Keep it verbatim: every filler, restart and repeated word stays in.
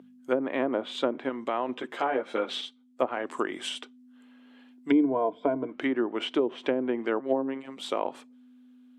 Then Annas sent him bound to Caiaphas, the high priest. Meanwhile Simon Peter was still standing there warming himself.